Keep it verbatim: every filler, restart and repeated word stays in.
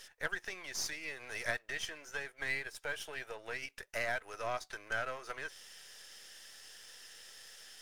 everything you see in the additions they've made, especially the late ad with Austin Meadows. I mean,